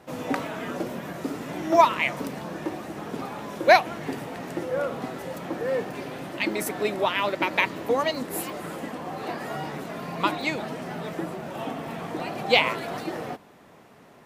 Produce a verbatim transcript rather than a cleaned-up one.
Wild. Well, I'm basically wild about that performance. About you. Yeah.